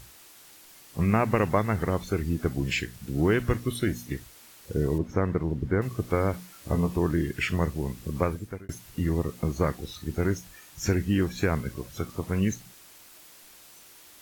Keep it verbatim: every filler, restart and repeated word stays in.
На барабанах грав Сергій Табунщик. Двоє перкусистів – Олександр Лебеденко та Анатолій Шмаргун. Бас-гітарист Ігор Закус, гітарист Сергій Овсянников, саксофоніст